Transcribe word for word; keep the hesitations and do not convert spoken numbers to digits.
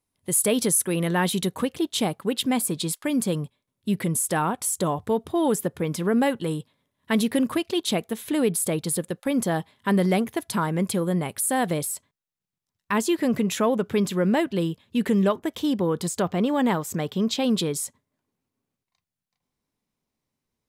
The status screen allows you to quickly check which message is printing. You can start, stop or pause the printer remotely, and you can quickly check the fluid status of the printer and the length of time until the next service. As you can control the printer remotely, you can lock the keyboard to stop anyone else making changes.